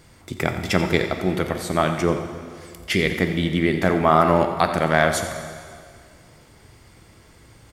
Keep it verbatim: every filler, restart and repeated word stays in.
Diciamo che appunto il personaggio cerca di diventare umano attraverso